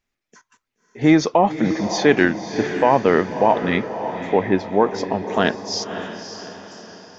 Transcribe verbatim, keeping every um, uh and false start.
He is often considered the father of botany for his works on plants.